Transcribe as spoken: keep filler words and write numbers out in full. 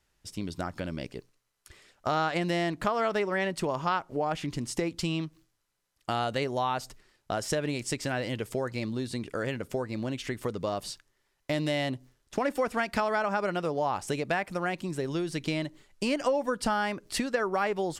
This team is not going to make it. Uh, and then Colorado, they ran into a hot Washington State team. Uh, they lost uh, seventy-eight sixty-nine. They ended a four-game losing or ended a four-game winning streak for the Buffs. And then twenty-fourth ranked Colorado, how about another loss? They get back in the rankings. They lose again in overtime to their rivals